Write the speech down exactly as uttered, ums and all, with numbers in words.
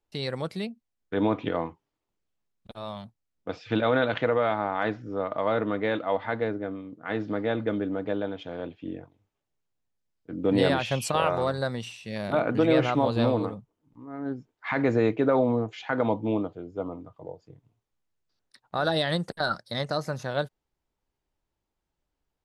تي ريموتلي. ريموتلي اه. اه. بس في الآونة الأخيرة بقى عايز أغير مجال أو حاجة جنب، عايز مجال جنب المجال اللي أنا شغال فيه يعني. الدنيا ليه؟ عشان مش صعب ولا مش لا مش الدنيا جايب مش همه زي ما مضمونة. بيقولوا؟ ما- حاجة زي كده ومفيش حاجة مضمونة في الزمن ده خلاص يعني. اه لا، يعني انت يعني انت اصلا شغال